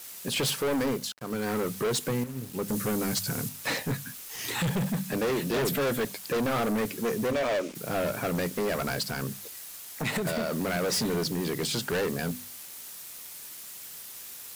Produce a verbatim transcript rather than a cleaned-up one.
It's just four mates coming out of Brisbane looking for a nice time. And they, that's perfect. They know how to make, they, they know how, uh, how to make me have a nice time. Uh, when I listen to this music, it's just great, man.